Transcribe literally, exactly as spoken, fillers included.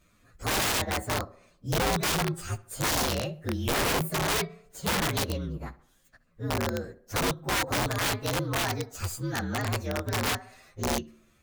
더 나아가서 인간 자체의 그 유연성을 체험하게 됩니다. 그 젊고 건강할 때는 뭐 아주 자신만만하죠. 그러나 이